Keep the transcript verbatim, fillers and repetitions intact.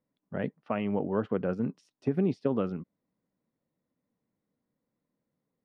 right? Finding what works, what doesn't. Tiffany still doesn't.